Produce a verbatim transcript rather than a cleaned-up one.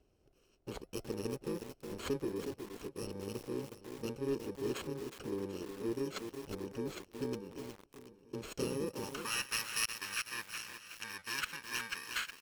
As a method of synthesis and mental, mental adjustment to reduce and reduce humidity. Instead of